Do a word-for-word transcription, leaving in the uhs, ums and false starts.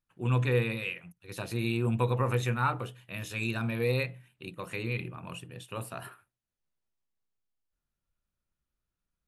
Uno que, que es así un poco profesional, pues enseguida me ve y coge y vamos y me destroza.